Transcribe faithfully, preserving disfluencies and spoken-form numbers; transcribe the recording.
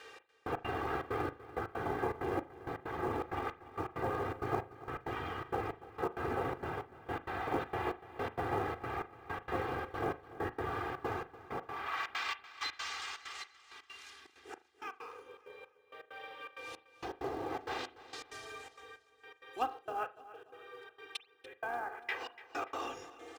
What the? Back.